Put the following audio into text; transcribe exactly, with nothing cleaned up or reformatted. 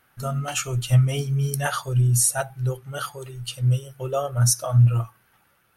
نادان مشو که می می نخوری صد لقمه خوری که می غلام است آن را